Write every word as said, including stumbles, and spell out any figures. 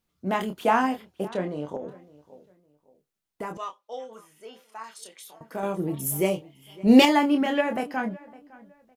Marie-Pierre est un héros. D'avoir osé faire ce que son cœur lui disait. Mélanie Miller avec un